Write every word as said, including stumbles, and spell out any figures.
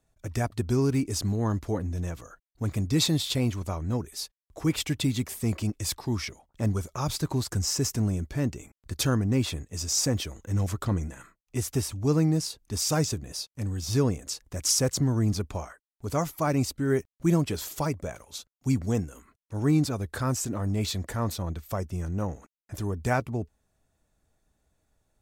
Adaptability is more important than ever. When conditions change without notice, quick strategic thinking is crucial. And with obstacles consistently impending, determination is essential in overcoming them. It's this willingness, decisiveness, and resilience that sets Marines apart. With our fighting spirit, we don't just fight battles, we win them. Marines are the constant our nation counts on to fight the unknown. And through adaptable